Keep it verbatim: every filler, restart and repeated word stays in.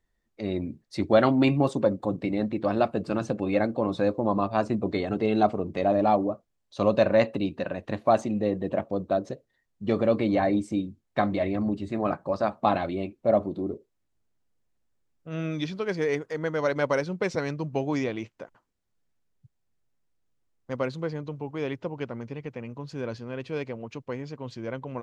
En- si fuera un mismo supercontinente y todas las personas se pudieran conocer de forma más fácil porque ya no tienen la frontera del agua, solo terrestre y terrestre es fácil de, de transportarse, yo creo que ya ahí sí cambiarían muchísimo las cosas para bien, pero a futuro. Mm, yo siento que sí, eh, eh, me, me pare- me parece un pensamiento un poco idealista. Me parece un pensamiento un poco idealista porque también tienes que tener en consideración el hecho de que muchos países se consideran como